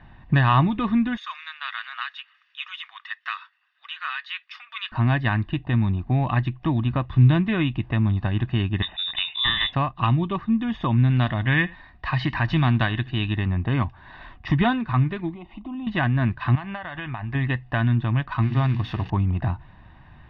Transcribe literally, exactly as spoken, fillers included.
네, 아무도 흔들 수 없는 나라는 아직 이루지 못했다. 우리가 아직 충분히 강하지 않기 때문이고 아직도 우리가 분단되어 있기 때문이다. 이렇게 얘기를 했어요. 그래서 아무도 흔들 수 없는 나라를 다시 다짐한다. 이렇게 얘기를 했는데요. 주변 강대국에 휘둘리지 않는 강한 나라를 만들겠다는 점을 강조한 것으로 보입니다.